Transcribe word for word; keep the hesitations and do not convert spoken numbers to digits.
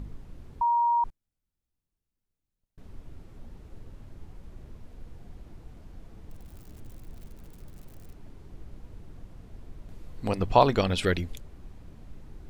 When the polygon is ready,